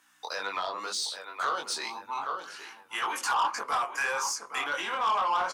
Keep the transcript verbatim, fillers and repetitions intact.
and anonymous currency. Yeah, we've talked about this. Even on our last